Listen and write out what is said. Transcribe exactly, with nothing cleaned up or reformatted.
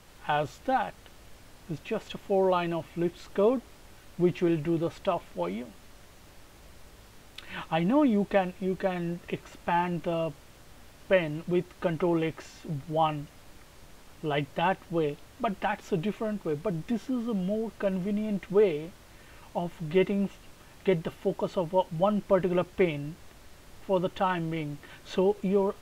as that. It's just a four line of Lisp code which will do the stuff for you. I know you can you can expand the pen with control X one like that way, but that's a different way. But this is a more convenient way of getting get the focus of a, one particular pen for the time being. So your